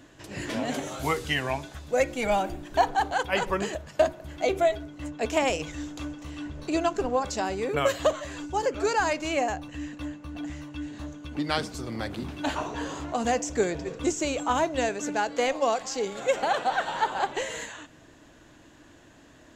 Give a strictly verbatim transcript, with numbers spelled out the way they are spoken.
Work gear on. Work gear on. Apron. Apron. OK. You're not going to watch, are you? No. What a good idea. Be nice to them, Maggie. Oh, that's good. You see, I'm nervous about them watching.